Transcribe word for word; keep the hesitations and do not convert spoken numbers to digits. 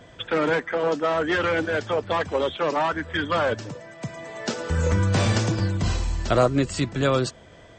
što je rekao da vjerujem da je to tako, da će raditi zajedno. Radnici pljevaljske